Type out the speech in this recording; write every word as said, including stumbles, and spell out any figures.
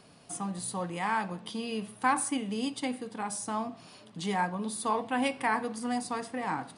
de solo e água que facilite a infiltração de água no solo para a recarga dos lençóis freáticos.